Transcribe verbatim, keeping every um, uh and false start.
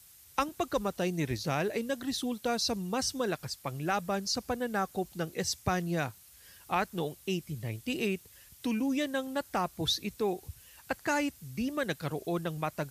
Ang pagkamatay ni Rizal ay nagresulta sa mas malakas pang laban sa pananakop ng Espanya at noong eighteen ninety-eight tuluyan nang natapos ito at kahit di man nagkaroon ng matag